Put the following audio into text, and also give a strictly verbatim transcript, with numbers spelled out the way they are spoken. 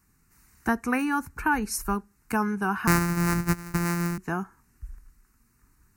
Dadleuodd Price fod ganddo hawl iddo.